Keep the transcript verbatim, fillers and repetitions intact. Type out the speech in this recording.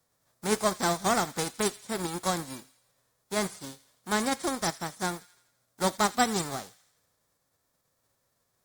美國就可能被逼出面干預。因此，萬一衝突發生，陸伯賓認為